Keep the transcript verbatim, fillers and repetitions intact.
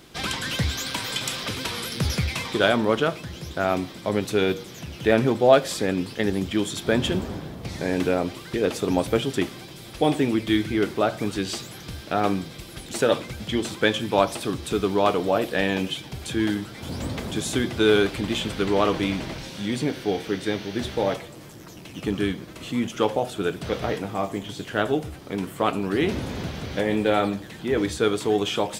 G'day, I'm Roger. Um, I'm into downhill bikes and anything dual suspension, and um, yeah, that's sort of my specialty. One thing we do here at Blackman's is um, set up dual suspension bikes to, to the rider weight and to, to suit the conditions the rider will be using it for. For example, this bike, you can do huge drop-offs with it. It's got eight and a half inches of travel in the front and rear, and um, yeah, we service all the shocks